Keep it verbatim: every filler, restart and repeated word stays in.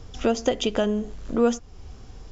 roasted chicken roast